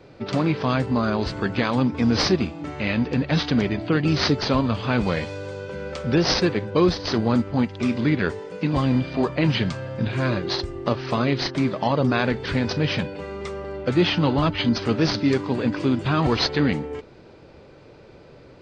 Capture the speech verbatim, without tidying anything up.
twenty-five miles per gallon in the city, and an estimated thirty-six on the highway. This Civic boasts a one point eight liter, inline-four engine, and has a five-speed automatic transmission. Additional options for this vehicle include power steering,